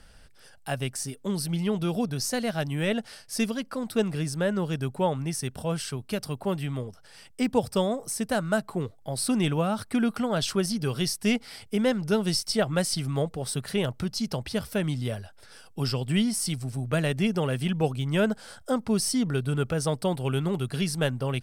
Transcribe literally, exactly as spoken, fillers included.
Avec ses onze millions d'euros de salaire annuel, c'est vrai qu'Antoine Griezmann aurait de quoi emmener ses proches aux quatre coins du monde. Et pourtant, c'est à Mâcon, en Saône-et-Loire, que le clan a choisi de rester et même d'investir massivement pour se créer un petit empire familial. Aujourd'hui, si vous vous baladez dans la ville bourguignonne, impossible de ne pas entendre le nom de Griezmann dans les